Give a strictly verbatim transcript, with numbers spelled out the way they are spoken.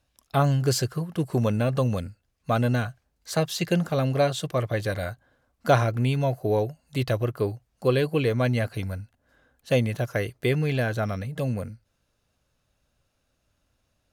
आं गोसोखौ दुखु मोनना दंमोन मानोना साफ-सिखोन खालामग्रा सुपारभाइजारआ गाहागनि मावख'आव दिथाफोरखौ गले-गले मानियाखैमोन, जायनि थाखाय बे मैला जानानै दंमोन।